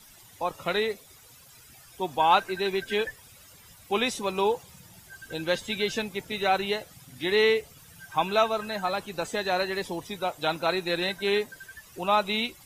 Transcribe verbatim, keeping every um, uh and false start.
और खड़े तो बाद इहदे विच पुलिस वल्लों इन्वेस्टिगेशन की जा रही है। जिहड़े हमलावर ने हालांकि दस्सिया जा रहा है, जिहड़े सोर्सिस जानकारी दे रहे हैं कि उन्हां दी